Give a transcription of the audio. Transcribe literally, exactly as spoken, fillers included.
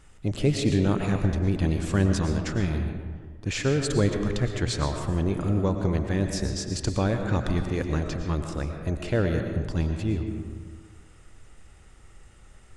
In case you do not happen to meet any friends on the train, the surest way to protect yourself from any unwelcome advances is to buy a copy of the Atlantic Monthly and carry it in plain view.